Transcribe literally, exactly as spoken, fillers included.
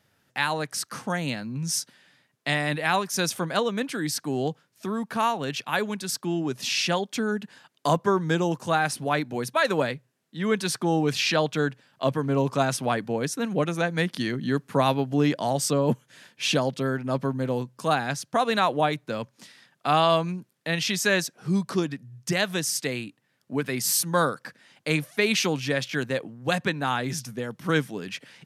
Alex Crayons. And Alex says, from elementary school through college, I went to school with sheltered upper middle class white boys. By the way, you went to school with sheltered upper middle class white boys. Then what does that make you? You're probably also sheltered and upper middle class. Probably not white, though. Um, and she says, who could devastate with a smirk, a facial gesture that weaponized their privilege.